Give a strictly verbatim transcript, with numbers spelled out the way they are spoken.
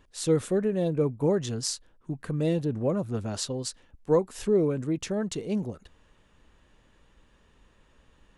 Sir Ferdinando Gorges, who commanded one of the vessels, broke through and returned to England.